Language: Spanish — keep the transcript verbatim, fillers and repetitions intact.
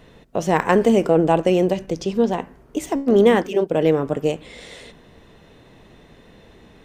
O sea, antes de contarte bien todo este chisme, o sea, esa mina tiene un problema, porque